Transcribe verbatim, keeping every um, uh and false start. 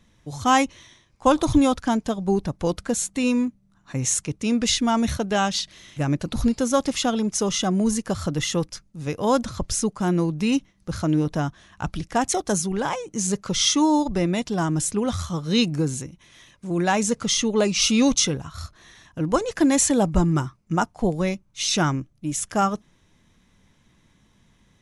הוא חי, כל תוכניות כאן תרבות, הפודקאסטים, ההסקטים בשמה מחדש. גם את התוכנית הזאת אפשר למצוא שם, מוזיקה, חדשות ועוד. חפשו כאן אודי בחנויות האפליקציות. אז אולי זה קשור באמת למסלול החריג הזה, ואולי זה קשור לאישיות שלך. אבל בואי ניכנס אל הבמה. מה קורה שם? הזכרת